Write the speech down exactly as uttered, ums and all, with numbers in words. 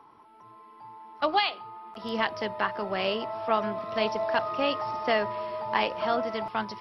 Away! He had to back away from the plate of cupcakes, so I held it in front of